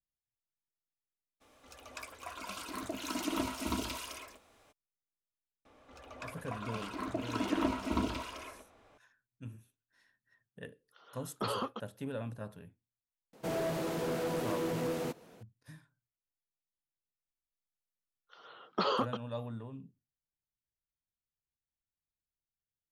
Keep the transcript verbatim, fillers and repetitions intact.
على فكرة دول دول يعني قوس قزح ترتيب الألوان بتاعته إيه؟ صعب. خلينا نقول أول لون.